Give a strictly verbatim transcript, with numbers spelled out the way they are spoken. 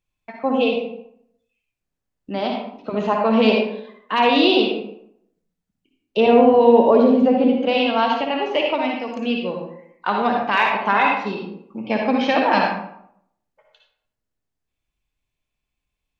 a correr, né? Começar a correr. Aí, eu hoje eu fiz aquele treino lá, acho que até você que comentou comigo. Alguma tar, Tark? Como que é? Como chama?